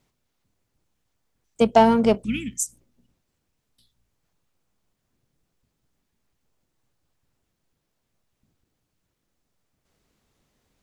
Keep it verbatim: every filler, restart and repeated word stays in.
Te pagan que por horas.